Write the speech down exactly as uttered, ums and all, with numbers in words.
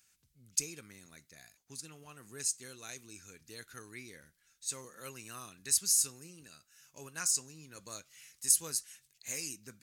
date a man like that? Who's going to want to risk their livelihood, their career so early on? This was Selena. Oh, not Selena, but this was, hey, the